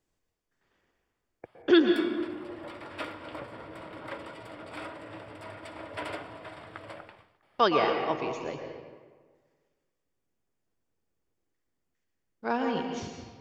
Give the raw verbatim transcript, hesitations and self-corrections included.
Oh yeah, obviously. Right.